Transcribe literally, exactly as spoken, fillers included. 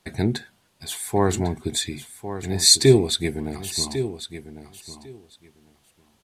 Second, as far as one could see, and it still was giving out smoke.